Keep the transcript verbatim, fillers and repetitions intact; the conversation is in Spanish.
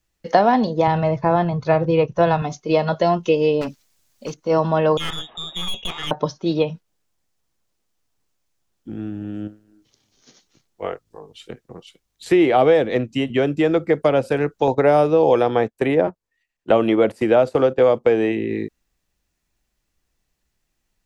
aceptaban y ya me dejaban entrar directo a la maestría. No tengo que este homologar la apostille. Mm, bueno, no sé, no sé. Sí, a ver, enti- yo entiendo que para hacer el posgrado o la maestría, la universidad solo te va a pedir